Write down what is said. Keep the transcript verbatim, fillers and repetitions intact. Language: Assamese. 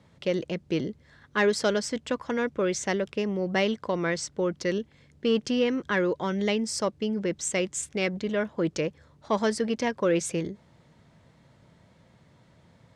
কেল এপিল আৰু চলচ্চিত্ৰখনৰ পৰিচালকে মোবাইল কমাৰ্চ প'ৰ্টেল পেটিএম আৰু অনলাইন শ্বপিং ৱেবছাইট স্নেপডীলৰ সৈতে সহযোগিতা কৰিছিল।